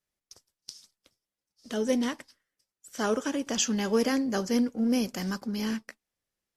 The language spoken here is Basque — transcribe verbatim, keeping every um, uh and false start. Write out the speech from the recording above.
Daudenak, zaurgarritasun egoeran dauden ume eta emakumeak.